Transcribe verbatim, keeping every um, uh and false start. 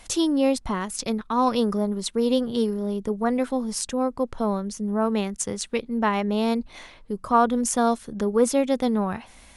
Fifteen years passed, and all England was reading eagerly the wonderful historical poems and romances written by a man who called himself the Wizard of the North.